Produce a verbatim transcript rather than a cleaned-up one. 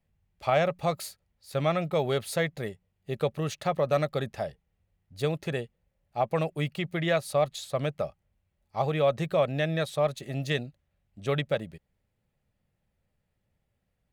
Firefox ସେମାନଙ୍କ ୱେବ୍‌ସାଇଟ୍‌ରେ ଏକ ପୃଷ୍ଠା ପ୍ରଦାନ କରିଥାଏ ଯେଉଁଥିରେ ଆପଣ ୱିକିପିଡ଼ିଆ ସର୍ଚ୍ଚ ସମେତ ଆହୁରି ଅଧିକ ଅନ୍ୟାନ୍ୟ ସର୍ଚ୍ଚ ଇଞ୍ଜିନ୍ ଯୋଡ଼ିପାରିବେ ।